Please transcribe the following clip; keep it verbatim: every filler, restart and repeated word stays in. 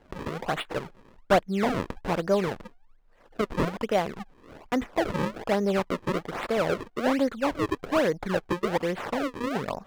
question, but no Patagonia. He paused again, and Fulton, standing at the foot of the stairs, wondered what he prepared to make the visitors so real.